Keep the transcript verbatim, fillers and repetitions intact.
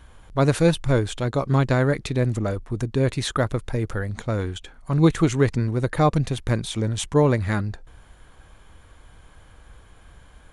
By the first post I got my directed envelope with a dirty scrap of paper enclosed, on which was written with a carpenter's pencil in a sprawling hand,